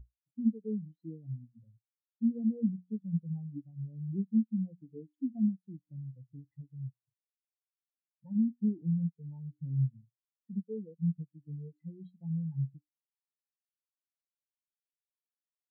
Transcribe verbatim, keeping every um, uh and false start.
성적을 유지해 왔는데 일년에 육 주 정도만 일하면 요즘 생활비를 충당할 수 있다는 것을 발견했다. 나는 그 오 년 동안 겨울날 그리고 여름 대부분의 자유시간을 만끽했다.